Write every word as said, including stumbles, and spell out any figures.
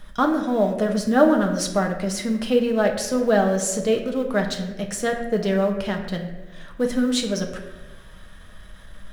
On the whole, there was no one on the Spartacus whom Katy liked so well as sedate little Gretchen, except the dear old captain, with whom she was a